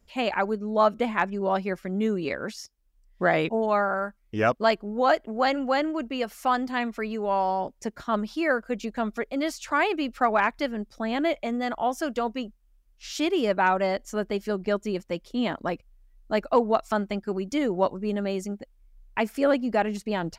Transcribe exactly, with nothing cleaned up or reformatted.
hey, I would love to have you all here for New Year's. Right. Or yep. like what, when, when would be a fun time for you all to come here? Could you come for, and just try and be proactive and plan it. And then also don't be shitty about it so that they feel guilty if they can't. Like, like, oh, what fun thing could we do? What would be an amazing thing? I feel like you got to just be on